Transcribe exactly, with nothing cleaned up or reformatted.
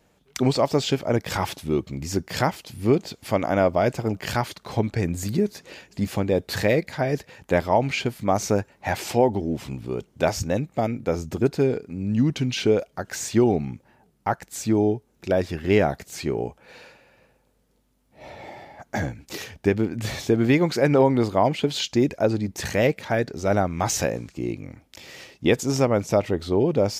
muss auf das Schiff eine Kraft wirken. Diese Kraft wird von einer weiteren Kraft kompensiert, die von der Trägheit der Raumschiffmasse hervorgerufen wird. Das nennt man das dritte Newtonsche Axiom. Aktio gleich Reaktio. Der, Be- der Bewegungsänderung des Raumschiffs steht also die Trägheit seiner Masse entgegen. Jetzt ist es aber in Star Trek so, dass